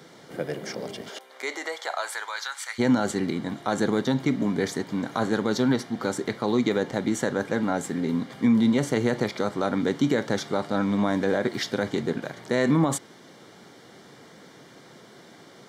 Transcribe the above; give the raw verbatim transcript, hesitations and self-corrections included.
vermiş olacaq. Qeyd edək ki, Azərbaycan Səhiyyə Nazirliyinin, Azərbaycan Tibb Universitetinin, Azərbaycan Respublikası Ekologiya və Təbii Sərvətlər Nazirliyinin, Ümumdünya Səhiyyə Təşkilatlarının və digər təşkilatların nümayəndələri iştirak edirlər. Dəyirmi